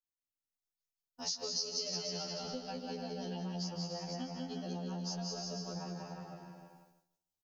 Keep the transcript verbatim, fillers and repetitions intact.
Es considera una font partida de la dansa moderna i de la dansa contemporània.